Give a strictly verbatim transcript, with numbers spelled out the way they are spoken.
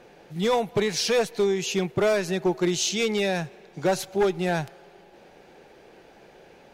днем, предшествующим празднику Крещения Господня,